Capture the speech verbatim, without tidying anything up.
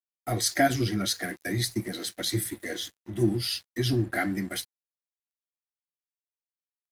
Els casos i les característiques específiques d'ús és un camp d'investigació.